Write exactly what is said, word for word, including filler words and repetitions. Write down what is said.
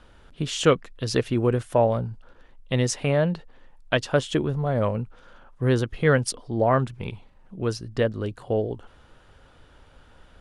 He shook as if he would have fallen. In his hand, I touched it with my own, for his appearance alarmed me, was deadly cold.